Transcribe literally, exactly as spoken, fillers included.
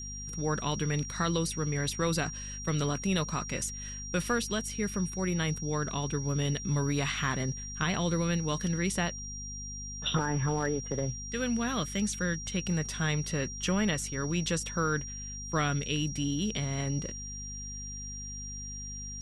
Ward Alderman Carlos Ramirez Rosa from the Latino Caucus. But first, let's hear from forty-ninth Ward Alderwoman Maria Hadden. Hi, Alderwoman. Welcome to Reset. Hi, how are you today? Doing well. Thanks for taking the time to join us here. We just heard from A D and